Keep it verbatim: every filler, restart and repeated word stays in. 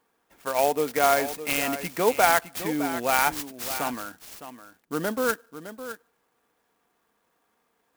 for all those guys. All those and guys. if you go back, you to, go back last to last summer, summer, remember, remember.